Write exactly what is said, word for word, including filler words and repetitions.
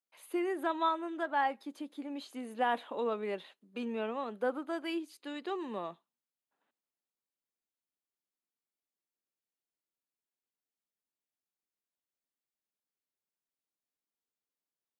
Senin zamanında belki çekilmiş diziler olabilir, bilmiyorum ama Dadı Dadı'yı hiç duydun mu?